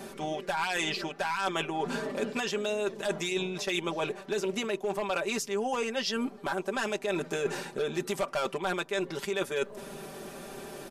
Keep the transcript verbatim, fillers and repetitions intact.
وتعايش وتعامل وتنجم تؤدي لشيء ما. لازم ديما يكون فما رئيس اللي هو ينجم معناتها مهما كانت الاتفاقات ومهما كانت الخلافات